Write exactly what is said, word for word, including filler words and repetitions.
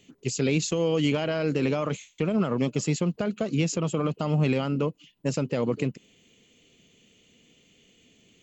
que se le hizo llegar al delegado regional, una reunión que se hizo en Talca, y eso nosotros lo estamos elevando en Santiago, porque